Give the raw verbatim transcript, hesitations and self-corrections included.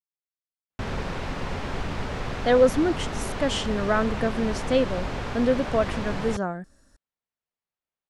There was much discussion around the governor's table under the portrait of the Tsar.